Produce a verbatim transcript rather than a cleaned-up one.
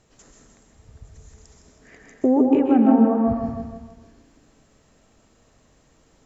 у иванова